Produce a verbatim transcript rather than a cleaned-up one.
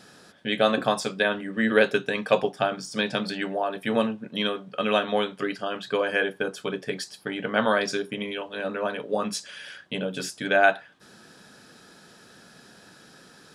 If you got the concept down, you reread the thing a couple times, as many times as you want. If you want to, you know, underline more than three times, go ahead. If that's what it takes for you to memorize it. If you need to only underline it once, you know, just do that.